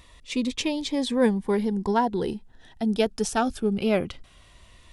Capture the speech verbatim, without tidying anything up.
She'd change his room for him gladly, and get the south room aired.